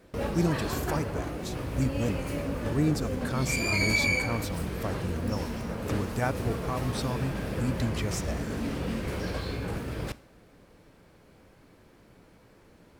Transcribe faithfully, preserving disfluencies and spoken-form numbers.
We don't just fight battles, we win them. Marines are the constant our nation counts on to fight the unknown. Through adaptable problem solving, we do just that.